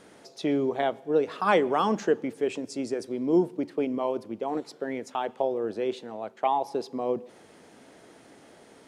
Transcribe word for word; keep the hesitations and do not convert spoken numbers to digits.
to have really high round-trip efficiencies as we move between modes. We don't experience high polarization in electrolysis mode.